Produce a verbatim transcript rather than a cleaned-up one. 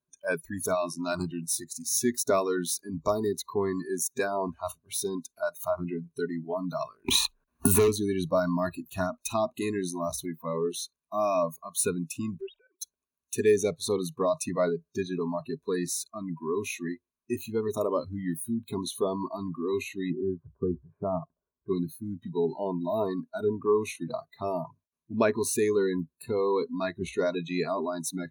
at three thousand nine hundred sixty-six dollars, and Binance Coin is down half a percent at five hundred thirty-one dollars. Those are leaders by market cap. Top gainers in the last twenty-four hours of up seventeen percent. Today's episode is brought to you by the digital marketplace Ungrocery. If you've ever thought about who your food comes from, Ungrocery is the place to shop. Join the food people online at ungrocery dot com. Michael Saylor and co. at MicroStrategy outlined some